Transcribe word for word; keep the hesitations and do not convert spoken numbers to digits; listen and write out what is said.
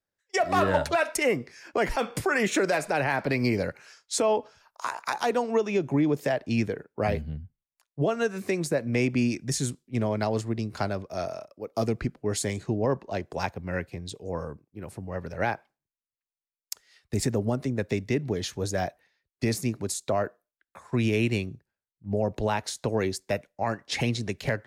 Yeah, bottle yeah. clad thing. Like, I'm pretty sure that's not happening either. So I, I don't really agree with that either, right? Mm-hmm. One of the things that maybe this is, you know, and I was reading kind of uh, what other people were saying who were like Black Americans or, you know, from wherever they're at. They said the one thing that they did wish was that Disney would start creating more Black stories that aren't changing the character